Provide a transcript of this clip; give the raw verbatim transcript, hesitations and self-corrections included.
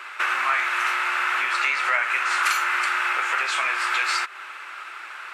You might use these brackets, but for this one it's just